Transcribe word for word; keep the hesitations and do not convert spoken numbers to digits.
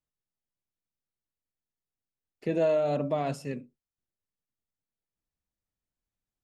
كده أربعة أسئلة.